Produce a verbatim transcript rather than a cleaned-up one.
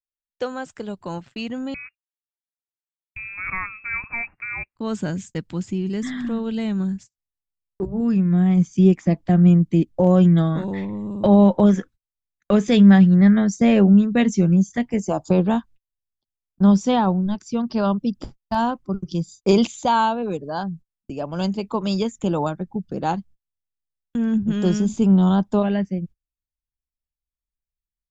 Síntomas que lo confirmen, cosas de posibles problemas. Uy, mae, sí, exactamente. Hoy no. O, O, o, o se imagina, no sé, un inversionista que se aferra, no sé, a una acción que va en picada porque s- él sabe, ¿verdad? Digámoslo entre comillas, que lo va a recuperar. Entonces ujú, se ignora todas las señales.